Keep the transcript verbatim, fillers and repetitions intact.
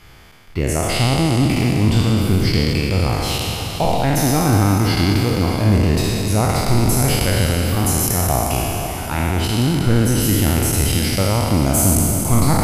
Der Sachschaden liegt im unteren fünfstelligen Bereich. Ob ein Zusammenhang besteht, wird noch ermittelt, sagt Polizeisprecherin Franziska Bartel. Einrichtungen können sich sicherheitstechnisch beraten lassen. Kontakt